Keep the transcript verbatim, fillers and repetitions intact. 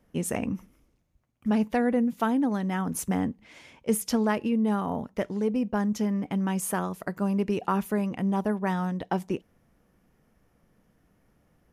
Amazing. My third and final announcement is to let you know that Libby Bunton and myself are going to be offering another round of the